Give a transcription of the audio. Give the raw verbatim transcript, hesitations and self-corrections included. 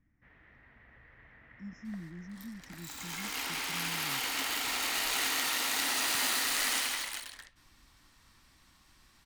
Афина, я забыла тебе сказать, что тренировать.